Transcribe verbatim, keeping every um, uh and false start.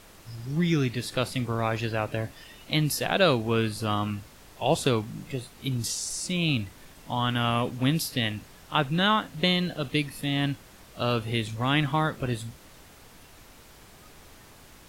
really disgusting barrages out there. And Sato was um, also just insane on uh, Winston. I've not been a big fan of his Reinhardt, but his